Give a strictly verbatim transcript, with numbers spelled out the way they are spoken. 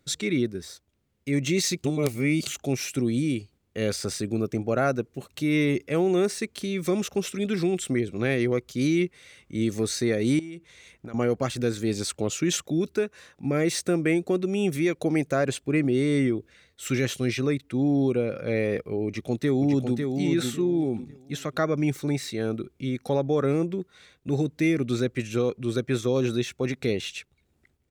queridas. Eu disse que uma vez construir essa segunda temporada porque é um lance que vamos construindo juntos mesmo, né? Eu aqui e você aí, na maior parte das vezes com a sua escuta, mas também quando me envia comentários por e-mail, sugestões de leitura é, ou de conteúdo, de conteúdo e isso, isso acaba me influenciando e colaborando no roteiro dos, episo- dos episódios deste podcast.